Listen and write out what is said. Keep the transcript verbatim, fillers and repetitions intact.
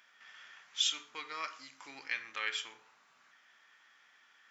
Superga, Equal and Daiso.